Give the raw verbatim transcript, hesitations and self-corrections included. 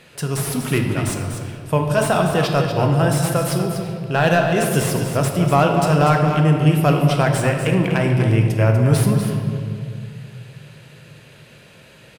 zukleben lassen. Vom Presseamt der Stadt Bonn heißt es dazu: Leider ist es so, dass die Wahlunterlagen in den Briefwahlumschlag sehr eng eingelegt werden müssen